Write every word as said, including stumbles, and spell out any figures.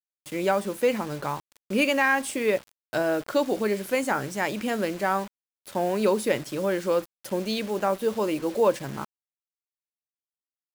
其实要求非常的高。你可以跟大家去呃科普或者是分享一下一篇文章从有选题或者说从第一步到最后的一个过程吗？